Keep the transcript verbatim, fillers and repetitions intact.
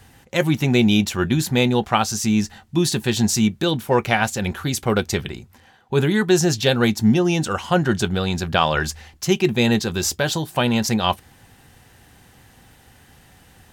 Everything they need to reduce manual processes, boost efficiency, build forecasts, and increase productivity. Whether your business generates millions or hundreds of millions of dollars, take advantage of this special financing offer.